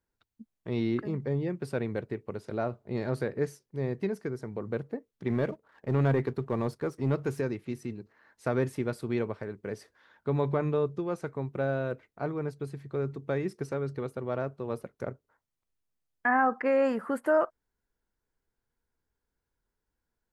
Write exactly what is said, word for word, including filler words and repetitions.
Y, Ok. y- y empezar a invertir por ese lado. Y, o sea, es, eh, tienes que desenvolverte primero en un área que tú conozcas y no te sea difícil saber si va a subir o bajar el precio. Como cuando tú vas a comprar algo en específico de tu país que sabes que va a estar barato o va a estar caro. Ah, ok, justo